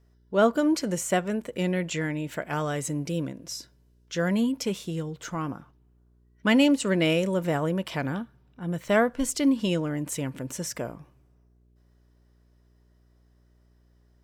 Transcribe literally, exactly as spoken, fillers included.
Welcome to the seventh inner journey for allies and demons, Journey to Heal Trauma. My name's Renee LaValle McKenna. I'm a therapist and healer in San Francisco.